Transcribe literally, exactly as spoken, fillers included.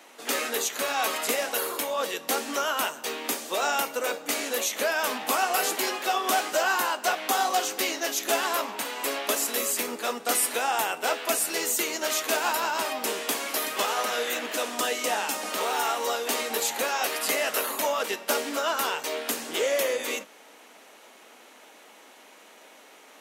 Леночка где-то ходит одна по тропиночкам, по ложбинкам вода, да по ложбиночкам, по слезинкам тоска, да по слезиночкам. Половинка моя, половиночка где-то ходит одна, не видит.